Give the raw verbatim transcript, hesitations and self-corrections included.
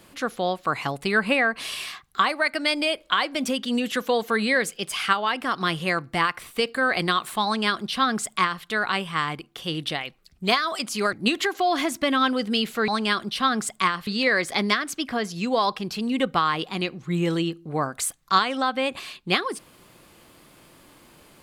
Nutrafol for healthier hair. I recommend it. I've been taking Nutrafol for years. It's how I got my hair back thicker and not falling out in chunks after I had K J. Now it's your Nutrafol has been on with me for falling out in chunks after years, and that's because you all continue to buy, and it really works. I love it. Now it's